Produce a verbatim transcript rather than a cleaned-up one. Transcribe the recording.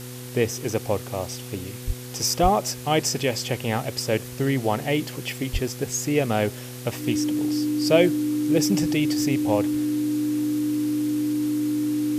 this is a podcast for you. To start, I'd suggest checking out episode three eighteen, which features the C M O of Feastables. So, listen to D two C Pod